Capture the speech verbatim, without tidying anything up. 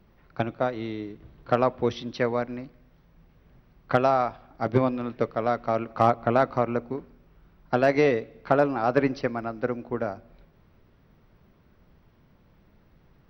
కనుక ఈ కళ పోషించేవారిని, కళా అభివందనలతో కళాకారు కళాకారులకు అలాగే కళలను ఆదరించే మనందరం కూడా